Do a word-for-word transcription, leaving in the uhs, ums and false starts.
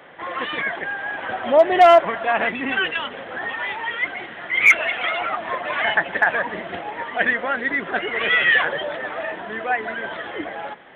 Mominat! Riba, riba, riba, riba.